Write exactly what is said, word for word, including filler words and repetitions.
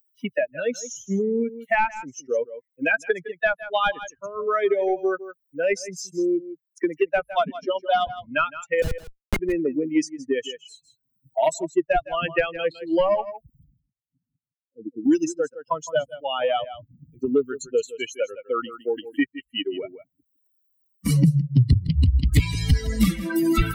keep that nice, smooth casting stroke, and that's going to get that fly to turn right over, nice and smooth. It's going to get that fly to jump out, not tail, even in the windiest conditions. Also get that line down nice and low, and we can really start to punch that fly out and deliver it to those fish that are thirty, forty, fifty feet away.